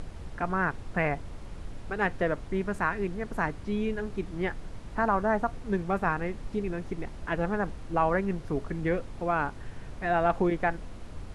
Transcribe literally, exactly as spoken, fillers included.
ก็มากแต่มันอาจจะแบบมีภาษาอื่นเนี่ยภาษาจีนอังกฤษเนี่ยถ้าเราได้สักหนึ่งภาษาในจีนหรืออังกฤษเนี่ยอาจจะทำให้แบบเราได้เงินสูงขึ้นเยอะเพราะว่าเวลาเราคุยกัน